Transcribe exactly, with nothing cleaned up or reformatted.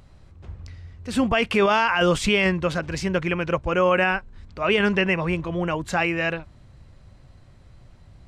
Este es un país que va a doscientos, a trescientos kilómetros por hora. Todavía no entendemos bien como un outsider